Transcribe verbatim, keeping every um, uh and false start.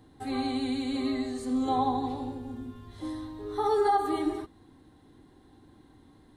Is long. I love him.